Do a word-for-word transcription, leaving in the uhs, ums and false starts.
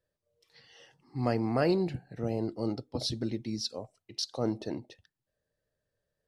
My mind ran on the possibilities of its content.